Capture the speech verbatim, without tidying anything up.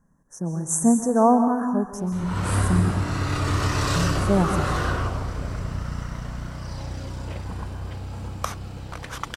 So I centered all my hopes on the sun and felt it.